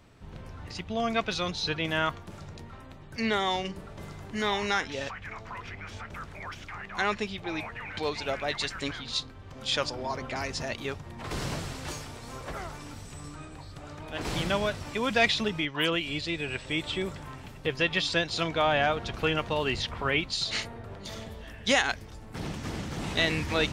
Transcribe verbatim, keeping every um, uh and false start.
Is he blowing up his own city now? No. No, not yet. I don't think he really blows it up. I just think he sh shoves a lot of guys at you. And you know what? It would actually be really easy to defeat you if they just sent some guy out to clean up all these crates. Yeah. And, like,